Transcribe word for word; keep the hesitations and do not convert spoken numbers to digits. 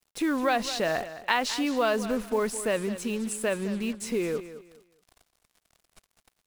to Russia as she was before seventeen seventy-two.